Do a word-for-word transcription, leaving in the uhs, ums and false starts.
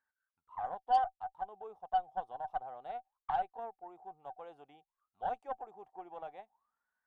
ভাৰতৰ আঠানব্বৈ শতাংশ জনসাধাৰণে আয়কৰ পৰিশোধ নকৰে যদি মই কিয় পৰিশোধ কৰিব লাগে?